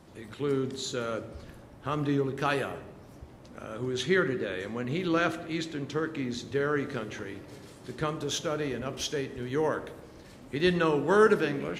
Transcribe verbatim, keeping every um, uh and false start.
includes uh, Hamdi Ulukaya, uh, who is here today. And when he left Eastern Turkey's dairy country to come to study in upstate New York, he didn't know a word of English.